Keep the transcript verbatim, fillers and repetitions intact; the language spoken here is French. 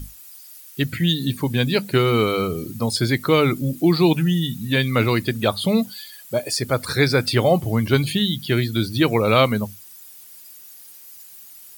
Et puis, il faut bien dire que euh, dans ces écoles où aujourd'hui il y a une majorité de garçons, bah, c'est pas très attirant pour une jeune fille qui risque de se dire « Oh là là, mais non ».